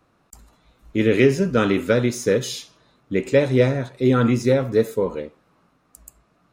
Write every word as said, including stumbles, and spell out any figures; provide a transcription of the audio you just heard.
Il réside dans les vallées sèches, les clairières et en lisière des forêts.